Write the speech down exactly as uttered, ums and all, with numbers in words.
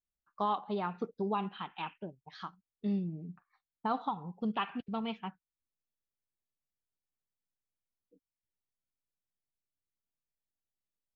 ก็พยายามฝึกทุกวันผ่านแอปเลยนะคะอืมแล้วของคุณตั๊กมีบ้างไหมคะ